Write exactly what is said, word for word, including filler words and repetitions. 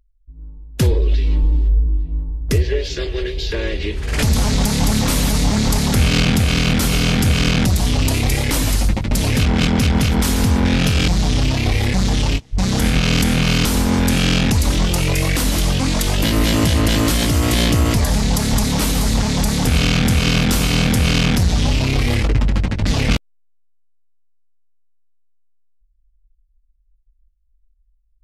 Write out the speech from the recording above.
Is there someone inside you?